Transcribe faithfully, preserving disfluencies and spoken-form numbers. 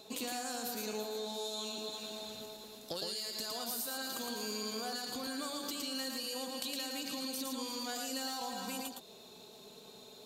كافرون قل يتوفاكم ملك الموت الذي وكل بكم ثم إلى ربكم